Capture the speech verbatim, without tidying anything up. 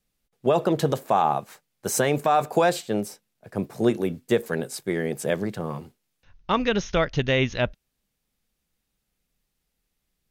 Welcome to the Five. The same five questions, a completely different experience every time. I'm going to start today's episode